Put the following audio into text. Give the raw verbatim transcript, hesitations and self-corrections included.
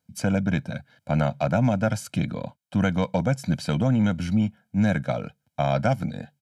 celebrytę, pana Adama Darskiego, którego obecny pseudonim brzmi Nergal, a dawny